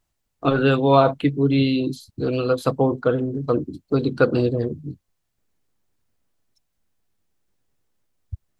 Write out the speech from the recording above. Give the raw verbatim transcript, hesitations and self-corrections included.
और वो आपकी पूरी मतलब सपोर्ट करेंगे, कोई दिक्कत नहीं रहेगी।